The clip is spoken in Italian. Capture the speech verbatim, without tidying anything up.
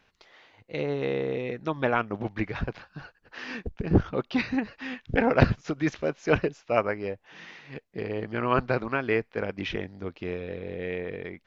e non me l'hanno pubblicata. Per- ok, però la soddisfazione è stata che eh, mi hanno mandato una lettera dicendo che,